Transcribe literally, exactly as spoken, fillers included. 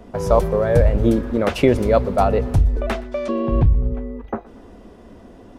myself or whatever, and he, you know, cheers me up about it.